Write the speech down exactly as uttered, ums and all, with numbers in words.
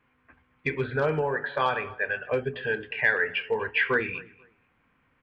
It was no more exciting than an overturned carriage or a tree.